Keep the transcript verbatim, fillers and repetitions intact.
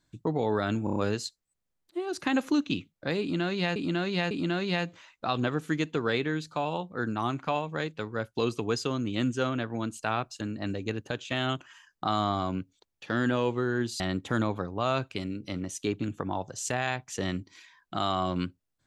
Super Bowl run was, yeah, it was kind of fluky, right? You know, you had, you know, you had, you know, you had, I'll never forget the Raiders call or non-call, right? The ref blows the whistle in the end zone. Everyone stops and, and they get a touchdown. Um, turnovers and turnover luck and, and escaping from all the sacks. And, um,